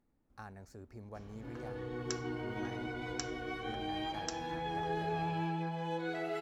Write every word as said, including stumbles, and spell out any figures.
อ่านหนังสือพิมพ์วันนี้หรือยังไม่